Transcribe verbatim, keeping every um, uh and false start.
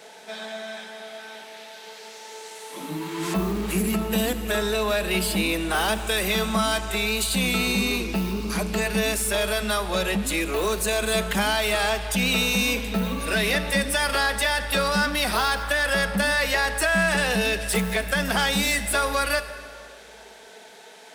फिरत तलवारीशी नात हे मातीशी, अगर सरणावरची रोज रखायाची, रयतेचा राजा त्यो आम्ही हातरत याच, चिकत नाही जवर